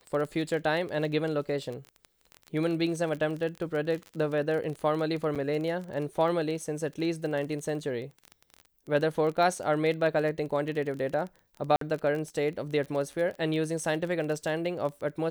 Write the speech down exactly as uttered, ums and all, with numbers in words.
for a future time and a given location. Human beings have attempted to predict the weather informally for millennia and formally since at least the nineteenth century. Weather forecasts are made by collecting quantitative data about the current state of the atmosphere and using scientific understanding of atmospheric